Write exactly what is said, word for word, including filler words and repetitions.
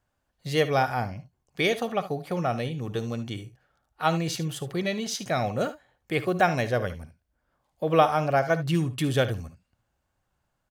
जेब्ला आं बे थफ्लाखौ खेवनानै नुदोंमोन दि आंनिसिम सौफैनायनि सिगाङावनो बेखौ दांनाय जाबायमोन, अब्ला आं रागा दिउ-दिउ जादोंमोन।